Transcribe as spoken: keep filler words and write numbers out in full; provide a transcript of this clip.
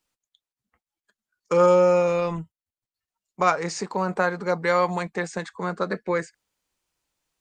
Hã, bah, esse comentário do Gabriel é muito interessante comentar depois.